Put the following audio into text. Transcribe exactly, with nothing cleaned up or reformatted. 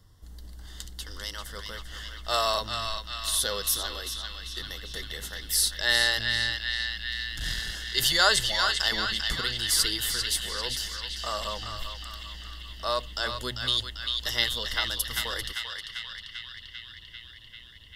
Turn rain off real quick. Um, so it's not like it make a big difference. And if you guys want, I will be putting the save for this world um, up. I would need a handful of comments before I do.